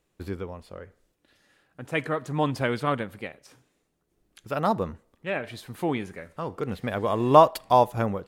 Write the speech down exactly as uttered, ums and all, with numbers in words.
Was the other one, sorry. And Take Her Up to Monto as well, don't forget. Is that an album? Yeah, which is from four years ago. Oh, goodness me. I've got a lot of homework